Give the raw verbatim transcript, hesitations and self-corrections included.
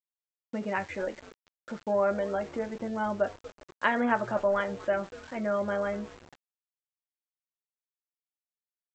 we can actually like perform and like do everything well, but I only have a couple lines, so I know all my lines.